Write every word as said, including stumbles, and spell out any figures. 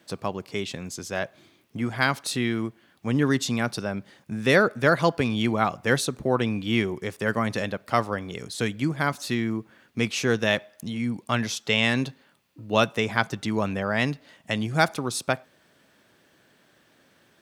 to publications is that you have to, when you're reaching out to them, they're they're helping you out. They're supporting you if they're going to end up covering you. So you have to make sure that you understand what they have to do on their end, and you have to respect